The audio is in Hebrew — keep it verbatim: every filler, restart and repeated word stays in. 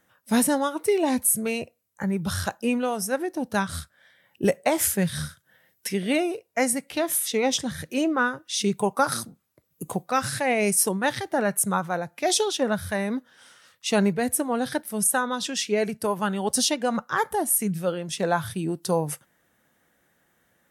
ואז אמרתי לעצמי, אני בחיים לא עוזבת אותך, להפך, תראי איזה כיף שיש לך אימא, שהיא כל כך, כל כך uh, סומכת על עצמה, ועל הקשר שלכם, שאני בעצם הולכת ועושה משהו שיהיה לי טוב, ואני רוצה שגם את תעשי דברים שלך יהיו טוב.